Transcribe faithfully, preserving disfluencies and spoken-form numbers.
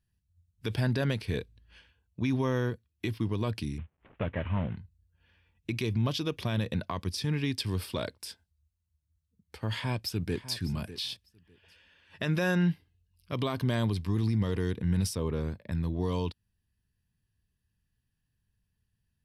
The pandemic hit. We were, if we were lucky, stuck at home. It gave much of the planet an opportunity to reflect. Perhaps a bit Perhaps too much. A bit, a bit. And then, a black man was brutally murdered in Minnesota, and the world